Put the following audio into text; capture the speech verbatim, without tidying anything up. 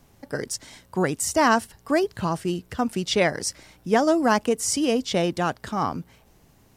records. Great staff, great coffee, comfy chairs. yellow racket c h a dot com.